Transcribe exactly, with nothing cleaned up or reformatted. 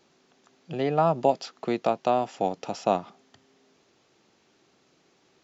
Layla bought Kueh Dadar For Thursa